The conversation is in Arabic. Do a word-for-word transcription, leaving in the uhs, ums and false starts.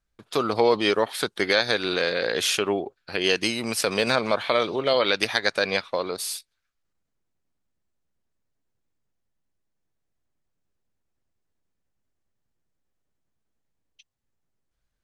اللي هو بيروح في اتجاه ال- الشروق، هي دي مسمينها المرحلة الأولى ولا دي حاجة تانية خالص؟